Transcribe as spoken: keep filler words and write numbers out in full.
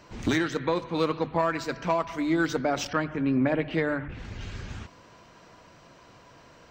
Leaders of both political parties have talked for years about strengthening Medicare.